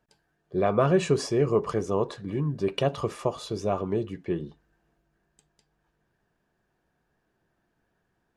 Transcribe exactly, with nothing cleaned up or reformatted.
La maréchaussée représente l'une des quatre forces armées du pays.